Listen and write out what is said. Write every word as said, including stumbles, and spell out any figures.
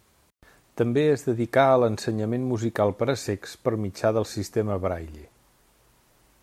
També es dedicà a l'ensenyament musical per a cecs per mitjà del sistema Braille.